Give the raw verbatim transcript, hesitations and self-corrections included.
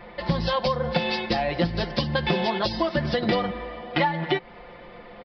Es un sabor, y a ellas les gusta como las mueve el Señor.